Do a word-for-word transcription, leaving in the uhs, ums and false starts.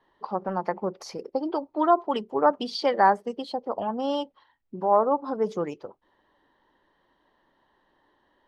ঘটনাটা ঘটছে, এটা কিন্তু পুরোপুরি পুরো বিশ্বের রাজনীতির সাথে অনেক বড়ভাবে জড়িত।